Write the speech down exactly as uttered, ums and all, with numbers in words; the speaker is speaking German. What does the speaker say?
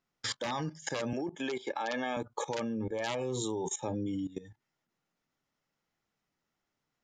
stammt vermutlich einer Converso-Familie.